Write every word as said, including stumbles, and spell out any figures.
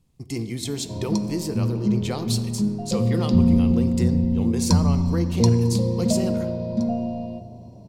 LinkedIn users don't visit other leading job sites. So if you're not looking on LinkedIn, you'll miss out on great candidates like Sandra.